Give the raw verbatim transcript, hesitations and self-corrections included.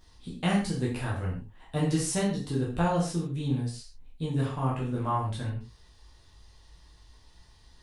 He entered the cavern and descended to the palace of Venus in the heart of the mountain.